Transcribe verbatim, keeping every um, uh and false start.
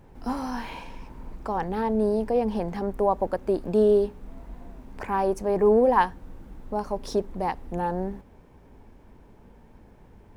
โอ้ยก่อนหน้านี้ก็ยังเห็นทำตัวปกติดีใครจะไปรู้ล่ะว่าเขาคิดแบบนั้น